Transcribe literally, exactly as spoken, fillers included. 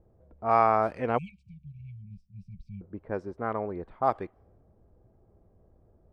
Uh, and I want to because it's not only a topic,